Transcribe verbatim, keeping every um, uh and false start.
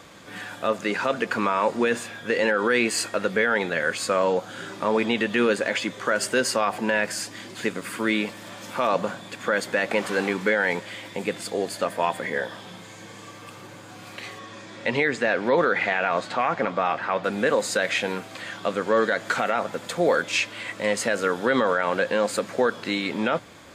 of the hub to come out with the inner race of the bearing there. So all we need to do is actually press this off next, so we have a free hub to press back into the new bearing and get this old stuff off of here. And here's that rotor hat I was talking about, how the middle section of the rotor got cut out with the torch, and it has a rim around it, and it'll support the nut